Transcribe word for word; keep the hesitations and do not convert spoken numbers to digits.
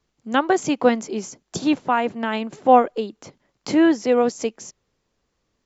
Number sequence is T five nine four eight two zero six